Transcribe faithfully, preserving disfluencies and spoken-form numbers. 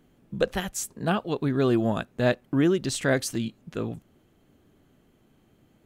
But that's not what we really want. That really distracts the the